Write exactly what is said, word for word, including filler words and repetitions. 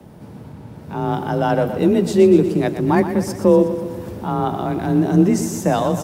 Uh, a lot of imaging, looking at the microscope uh, on, on, on these cells.